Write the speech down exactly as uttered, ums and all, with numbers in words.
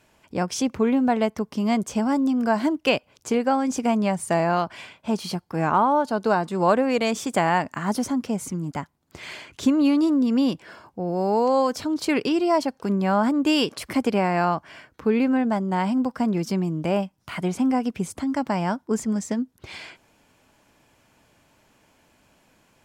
역시 볼륨 발레 토킹은 재환님과 함께 즐거운 시간이었어요. 해주셨고요. 어, 저도 아주 월요일의 시작 아주 상쾌했습니다. 김윤희 님이 오 청취율 일 위 하셨군요. 한디 축하드려요. 볼륨을 만나 행복한 요즘인데 다들 생각이 비슷한가 봐요. 웃음 웃음.